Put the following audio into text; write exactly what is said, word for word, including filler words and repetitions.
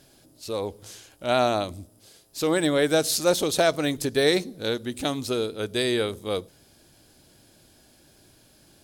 So, um, so anyway, that's that's what's happening today. It becomes a, a day of uh,